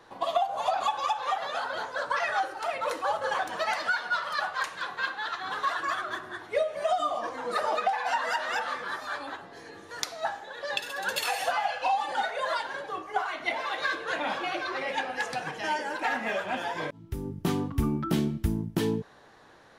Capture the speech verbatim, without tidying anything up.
That's good.